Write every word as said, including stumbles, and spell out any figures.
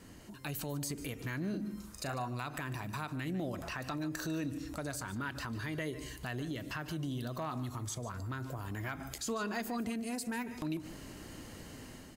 iPhone สิบเอ็ด นั้นจะรองรับการถ่ายภาพ Night Mode ถ่ายตอนกลางคืนก็จะสามารถทำให้ได้รายละเอียดภาพที่ดีแล้วก็มีความสว่างมากกว่านะครับส่วน iPhone เท็น เอส Max ตรงนี้